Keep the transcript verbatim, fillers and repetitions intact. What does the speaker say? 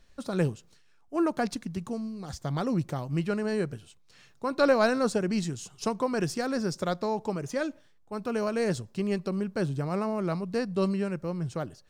No está lejos. Un local chiquitico, hasta mal ubicado, millón y medio de pesos. ¿Cuánto le valen los servicios? ¿Son comerciales, estrato comercial? ¿Cuánto le vale eso? quinientos mil pesos. Ya hablamos, hablamos de dos millones de pesos mensuales.